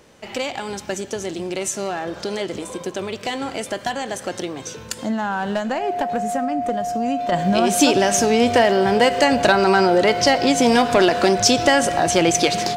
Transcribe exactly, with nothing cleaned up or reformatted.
A unos pasitos del ingreso al túnel del Instituto Americano, esta tarde a las cuatro y media. En la landeta, precisamente, en la subidita, ¿no? Eh, sí, la subidita de la landeta, entrando a mano derecha, y si no, por la Conchitas hacia la izquierda.